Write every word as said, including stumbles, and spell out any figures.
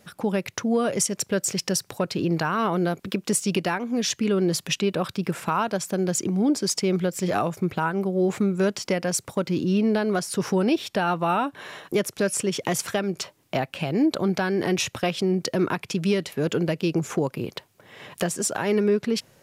nach Korrektur ist jetzt plötzlich das Protein da und da gibt es die Gedankenspiele und es besteht auch die Gefahr, dass dann das Immunsystem plötzlich auf den Plan gerufen wird, der das Protein dann, was zuvor nicht da war, jetzt plötzlich als fremd erkennt und dann entsprechend ähm, aktiviert wird und dagegen vorgeht. Das ist eine Möglichkeit.